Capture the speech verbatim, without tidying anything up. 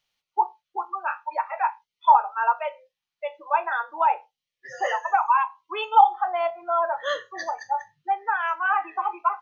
ชุดชุดมึงอ่ะกูอยากให้แบบถอดออกมาแล้วเป็นเป็นชุดว่ายน้ำด้วยเสร็จแล้วก็แบบว่าวิ่งลงทะเลไปเลยแบบสวยแบบเล่นน้ำมากดีป่ะดีป่ะ